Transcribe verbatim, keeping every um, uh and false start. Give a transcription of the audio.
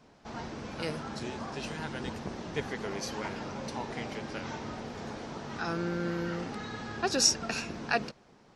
Yeah. Did, did you have any difficulties when talking to them? Um, I just, I,